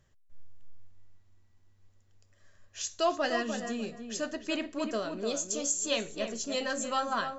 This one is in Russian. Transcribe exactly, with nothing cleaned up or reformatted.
что подожди что то перепутала мне сейчас семь я точнее назвала